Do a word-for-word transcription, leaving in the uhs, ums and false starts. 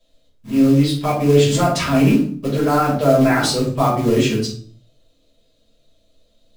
You know, these populations are not tiny, but they're not uh, massive populations.